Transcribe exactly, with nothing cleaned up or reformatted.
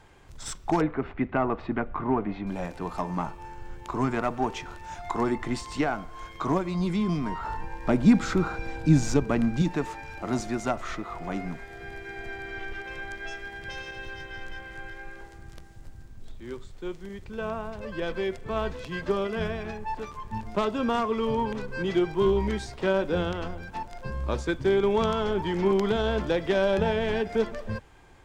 Сколько впитала в себя крови земля этого холма. Крови рабочих, крови крестьян, крови невинных, погибших из-за бандитов, развязавших войну. Sur ce but-là, y avait pas de gigolette, pas de marlot, ni de beau muscadin. Ah, c'était loin du moulin de la galette.